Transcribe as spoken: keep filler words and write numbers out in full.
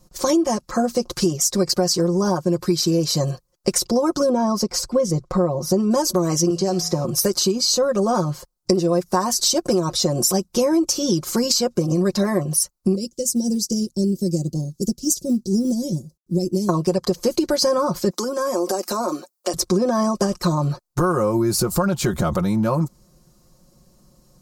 Find that perfect piece to express your love and appreciation. Explore Blue Nile's exquisite pearls and mesmerizing gemstones that she's sure to love. Enjoy fast shipping options like guaranteed free shipping and returns. Make this Mother's Day unforgettable with a piece from Blue Nile. Right now, get up to fifty percent off at Blue Nile dot com. That's Blue Nile dot com. Burrow is a furniture company known